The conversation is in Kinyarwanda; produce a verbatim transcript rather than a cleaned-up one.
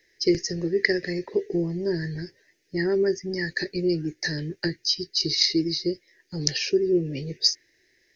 keretse ngo bigaragaye ko uwo mwana yaba amaze imyaka irenga itanu acikishirije amashuri y'ubumenyi gusa